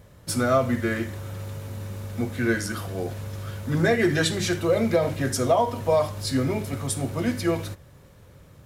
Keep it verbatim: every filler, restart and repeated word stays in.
צנעה בידי מוקירי זכרו. מנגד, יש מי שטוען גם כי אצל לאוטרבך ציונות וקוסמופוליטיות